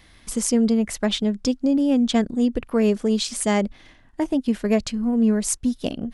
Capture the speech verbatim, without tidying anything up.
She assumed an expression of dignity, and gently but gravely she said, "I think you forget to whom you are speaking."